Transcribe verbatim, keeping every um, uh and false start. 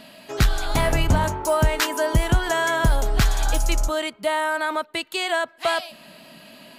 Every black boy needs a little love. If he put it down, I'ma pick it up, up.